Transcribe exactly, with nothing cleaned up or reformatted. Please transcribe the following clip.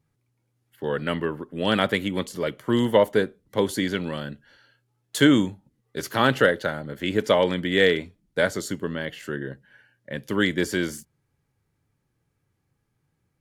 for a number of, one, I think he wants to like prove off that postseason run. Two, it's contract time. If he hits all N B A, that's a Supermax trigger. And three, this is